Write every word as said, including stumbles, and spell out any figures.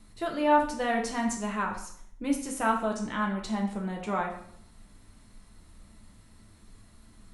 Shortly after their return to the house, Mister Southard and Anne returned from their drive.